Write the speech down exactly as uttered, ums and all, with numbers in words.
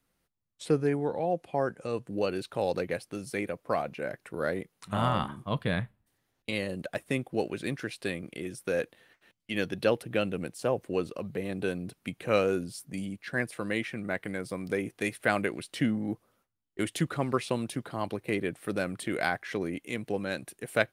So they were all part of what is called, I guess, the Zeta Project, right? Ah, um, okay. And I think what was interesting is that, you know, the Delta Gundam itself was abandoned because the transformation mechanism, they, they found it was too, it was too cumbersome, too complicated for them to actually implement effectively.